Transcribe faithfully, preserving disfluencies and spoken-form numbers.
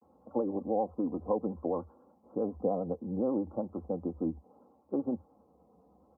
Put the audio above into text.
what Wall Street was hoping for, shares down nearly ten percent this week. Jason,